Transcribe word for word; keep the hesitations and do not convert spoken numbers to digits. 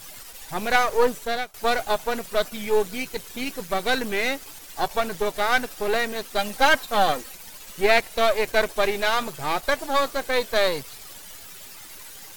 हमरा ओहि सड़क पर अपन प्रतियोगी के ठीक बगल में अपन दुकान खोले में शंका छल, किएक तऽ एकर परिणाम घातक भऽ सकैत अछि।